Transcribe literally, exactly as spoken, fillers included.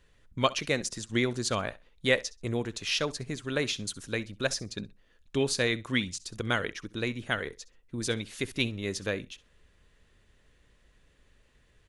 Much against his real desire, yet, in order to shelter his relations with Lady Blessington, D'Orsay agreed to the marriage with Lady Harriet, who was only fifteen years of age.